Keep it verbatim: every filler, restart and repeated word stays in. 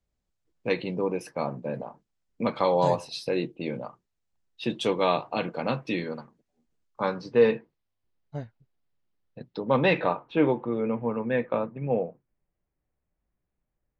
最近どうですかみたいな、まあ、顔合はい。わせしたりっていうような出張があるかなっていうような感じで、はい。えっと、まあ、メーカー、中国の方のメーカーにも、